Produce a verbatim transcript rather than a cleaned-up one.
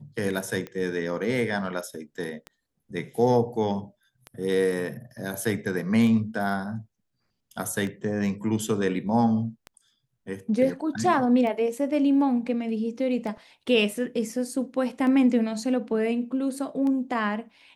que es el aceite de orégano, el aceite de coco, eh, el aceite de menta, aceite de incluso de limón. Yo he Este, escuchado, mira, de ese de limón que me dijiste ahorita, que eso, eso supuestamente uno se lo puede incluso untar